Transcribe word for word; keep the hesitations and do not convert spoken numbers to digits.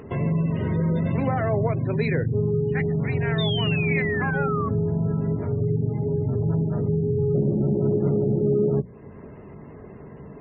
Blue Arrow one to leader. Check Green Arrow one. Is he in trouble?